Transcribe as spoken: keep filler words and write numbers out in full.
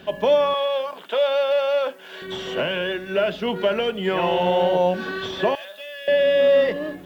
Porte, c'est la soupe à l'oignon.